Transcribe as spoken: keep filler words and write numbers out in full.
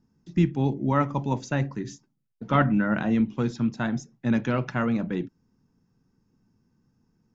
people were a couple of cyclists, a gardener I employ sometimes, and a girl carrying a baby.